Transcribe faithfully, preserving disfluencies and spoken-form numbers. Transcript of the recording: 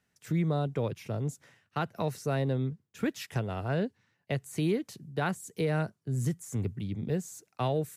Streamer Deutschlands, hat auf seinem Twitch-Kanal erzählt, dass er sitzen geblieben ist auf